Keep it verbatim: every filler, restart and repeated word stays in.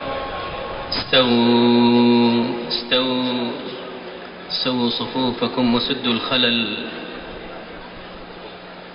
استووا استووا سووا صفوفكم وسدوا الخلل.